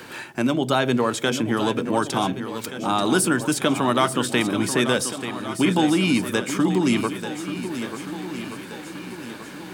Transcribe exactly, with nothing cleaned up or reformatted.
And then we'll dive into our discussion here a little bit more, Tom. Uh, listeners, this comes from our doctrinal statement. We say this: we believe that true believer...